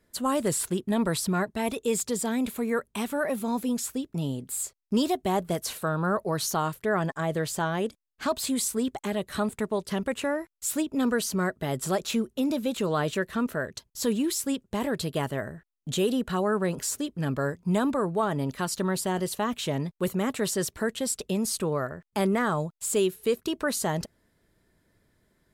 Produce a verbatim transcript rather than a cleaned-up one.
That's why the Sleep Number Smart Bed is designed for your ever-evolving sleep needs. Need a bed that's firmer or softer on either side? Helps you sleep at a comfortable temperature? Sleep Number Smart Beds let you individualize your comfort, so you sleep better together. J D Power ranks Sleep Number number one in customer satisfaction with mattresses purchased in-store. And now, save fifty percent